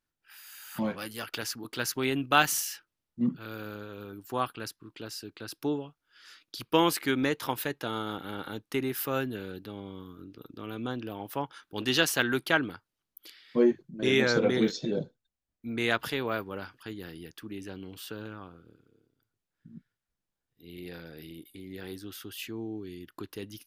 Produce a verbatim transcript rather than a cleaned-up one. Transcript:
Ouais. On va dire classe, classe moyenne basse, mmh. euh, voire classe, classe, classe pauvre, qui pensent que mettre en fait un, un, un téléphone dans, dans la main de leur enfant, bon déjà ça le calme. Oui, mais, et, bon, ça euh, mais, aussi, ouais. mais après, ouais, voilà, après il y a, y a tous les annonceurs euh, et, euh, et, et les réseaux sociaux et le côté addic